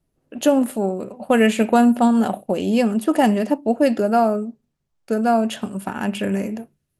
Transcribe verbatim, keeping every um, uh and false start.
政府或者是官方的回应，就感觉他不会得到得到惩罚之类的。